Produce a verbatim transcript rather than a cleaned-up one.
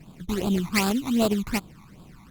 do any harm in letting